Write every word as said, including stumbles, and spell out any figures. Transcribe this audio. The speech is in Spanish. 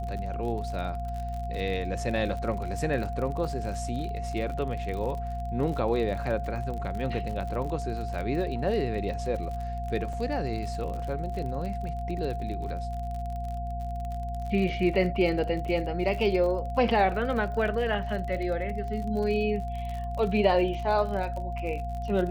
montaña rusa, eh, la escena de los troncos. La escena de los troncos es así, es cierto, me llegó. Nunca voy a viajar atrás de un camión que tenga troncos, eso es sabido, y nadie debería hacerlo. Pero fuera de eso, realmente no es mi estilo de películas. Sí, sí, te entiendo, te entiendo. Mira que yo, pues la verdad no me acuerdo de las anteriores, yo soy muy olvidadiza, o sea, como que se me olvidó